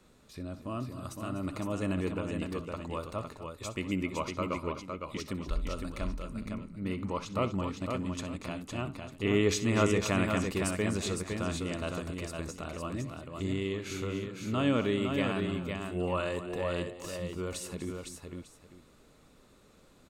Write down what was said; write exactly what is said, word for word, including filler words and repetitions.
színet van, aztán nekem azért nem jött be, hogy nyitottak voltak, és még mindig vastag, ahogy Isti mutatta, nekem, nekem még vastag, ma is nekem nincs annyi kártyám, és néha azért kell nekem készpénz, és ezeket talán ilyen lehet, hogy készpénzt tárolni. És nagyon régen volt egy bőrszerű